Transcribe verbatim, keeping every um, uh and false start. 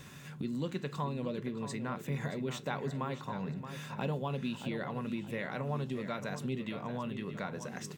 We look at the calling of other people and we say, not fair. I wish that was my calling. I don't want to be here. I want to be there. I don't want to do what God's asked me to do. I want to do what God has asked